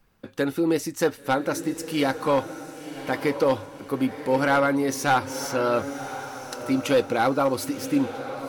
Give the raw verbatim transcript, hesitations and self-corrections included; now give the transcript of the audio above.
Ten film je síce fantastický ako takéto akoby pohrávanie sa s tým, čo je pravda, alebo s tým,